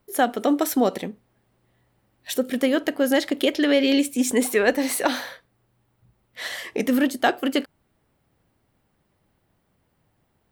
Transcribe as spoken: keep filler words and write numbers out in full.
а потом посмотрим. Что придает такой, знаешь, кокетливой реалистичности в это все. И ты вроде так, вроде